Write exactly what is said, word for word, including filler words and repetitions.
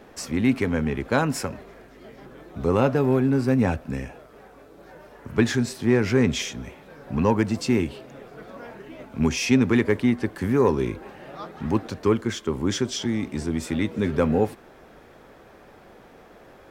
с великим американцем была довольно занятная. В большинстве женщины, много детей. Мужчины были какие-то квелые, будто только что вышедшие из увеселительных домов.